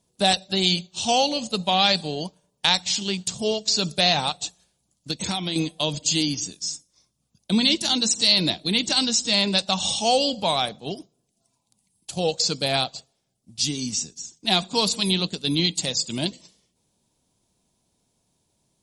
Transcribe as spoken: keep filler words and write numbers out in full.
that the whole of the Bible actually talks about the coming of Jesus. And we need to understand that. We need to understand that the whole Bible talks about Jesus. Now, of course, when you look at the New Testament,